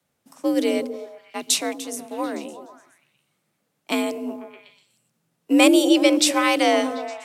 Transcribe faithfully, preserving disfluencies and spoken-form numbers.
concluded that church is boring. And many even try to